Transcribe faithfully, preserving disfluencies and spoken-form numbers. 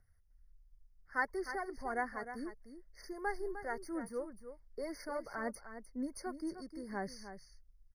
হাতিশাল ভরা হাতি, সীমাহীন প্রাচুর্য, এসব আজ নিছকই ইতিহাস।